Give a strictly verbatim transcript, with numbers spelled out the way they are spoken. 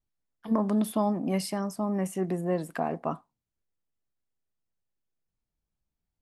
Ama bunu son yaşayan son nesil bizleriz galiba.